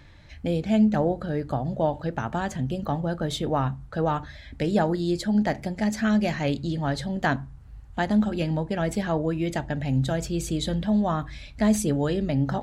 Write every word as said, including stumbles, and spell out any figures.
你哋聽到佢講過，佢爸爸曾經講過一句說話，佢話比有意衝突更加差嘅係意外衝突。拜登確認冇幾耐之後會與習近平再次視訊通話，屆時會明確